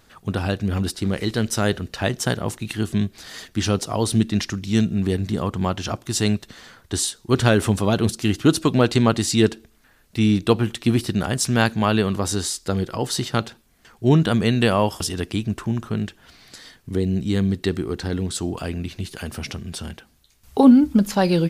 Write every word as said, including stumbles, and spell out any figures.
unterhalten. Wir haben das Thema Elternzeit und Teilzeit aufgegriffen. Wie schaut es aus mit den Studierenden? Werden die automatisch abgesenkt? Das Urteil vom Verwaltungsgericht Würzburg mal thematisiert. Die doppelt gewichteten Einzelmerkmale und was es damit auf sich hat. Und am Ende auch, was ihr dagegen tun könnt, wenn ihr mit der Beurteilung so eigentlich nicht einverstanden seid. Und mit zwei Gerüchten